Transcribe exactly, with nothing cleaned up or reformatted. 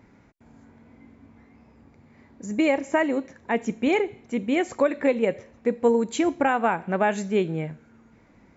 сбер салют а теперь тебе сколько лет ты получил права на вождение